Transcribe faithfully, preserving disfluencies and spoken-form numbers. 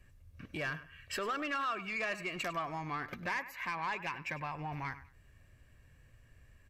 Yeah. So let me know how you guys get in trouble at Walmart. That's how I got in trouble at Walmart.